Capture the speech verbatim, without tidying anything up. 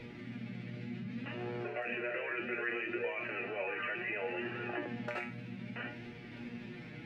Roger, that order's been relayed to Boston as well, H R T only.